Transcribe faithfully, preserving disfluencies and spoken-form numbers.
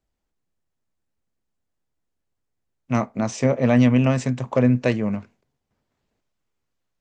No, nació el año mil novecientos cuarenta y uno.